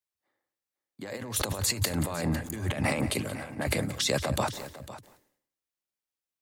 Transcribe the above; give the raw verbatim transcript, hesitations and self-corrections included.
ja edustavat siten vain yhden henkilön näkemyksiä tapahtumista.